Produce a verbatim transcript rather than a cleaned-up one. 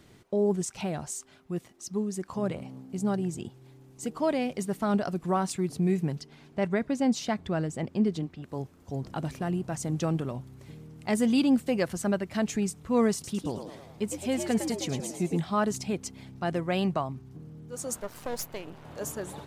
all this chaos with Sbu Zikode is not easy. Zikode is the founder of a grassroots movement that represents shack dwellers and indigent people called Abahlali Basenjondolo. As a leading figure for some of the country's poorest people, it's his constituents who've been hardest hit by the rain bomb. This is the first thing. This is